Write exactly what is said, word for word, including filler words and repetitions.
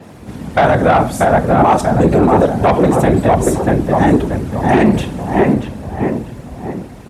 paragraphs, paragraphs must begin with the topic sentence and and and and